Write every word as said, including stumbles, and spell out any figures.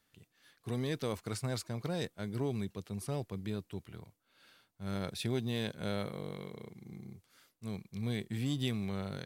Кроме этого, в Красноярском крае огромный потенциал по биотопливу. Сегодня ну, мы видим